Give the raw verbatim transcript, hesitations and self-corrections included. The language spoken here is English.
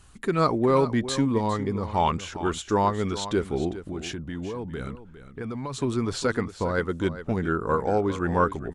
It cannot well be too long in the haunch or strong in the stifle, which should be well bent, and the muscles in the second thigh of a good pointer are always remarkable.